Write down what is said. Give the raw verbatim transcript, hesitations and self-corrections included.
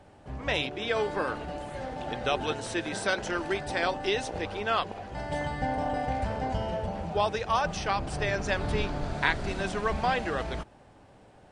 may be over. In Dublin city centre, retail is picking up. While the odd shop stands empty, acting as a reminder of the